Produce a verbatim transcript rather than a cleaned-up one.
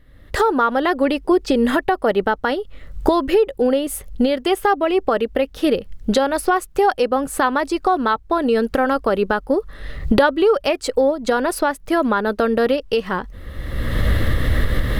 ମାମଲାଗୁଡ଼ିକୁ ଚିହ୍ନଟ କରିବା ପାଇଁ କୋଭିଡ୍ ଉଣେଇଶ ନିର୍ଦ୍ଦେଶାବଳୀ ପରିପ୍ରେକ୍ଷୀରେ ଜନସ୍ୱାସ୍ଥ୍ୟ ଏବଂ ସାମାଜିକ ମାପ ନିୟନ୍ତ୍ରଣ କରିବାକୁ ଡବ୍ଲ୍ୟୁ ଏଚ୍ ଓ ଜନସ୍ୱାସ୍ଥ୍ୟ ମାନଦଣ୍ଡରେ ଏହା